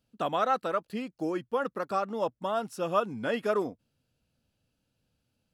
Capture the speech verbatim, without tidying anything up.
તમારા તરફથી કોઈ પણ પ્રકારનું અપમાન સહન નહીં કરું.